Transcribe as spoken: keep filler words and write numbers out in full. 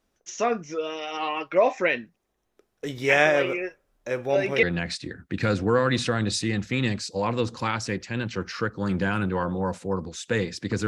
son's uh, girlfriend. Yeah. Like, at one like, point next year, because we're already starting to see in Phoenix, a lot of those Class A tenants are trickling down into our more affordable space because